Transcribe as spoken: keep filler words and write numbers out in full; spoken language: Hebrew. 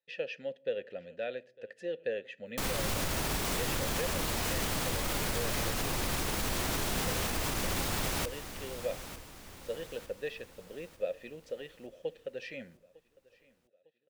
תשע שמות פרק למד, תקציר פרק שמונים וארבע. יש הרבה צריך קרבה. צריך לחדש את הברית ואפילו צריך לוחות חדשים.